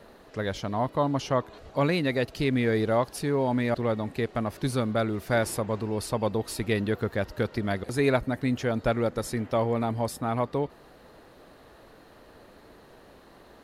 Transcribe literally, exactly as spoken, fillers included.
ténylegesen alkalmasak. A lényeg egy kémiai reakció, ami tulajdonképpen a tüzön belül felszabaduló szabad oxigéngyököket köti meg. Az életnek nincs olyan területe szinte, ahol nem használható.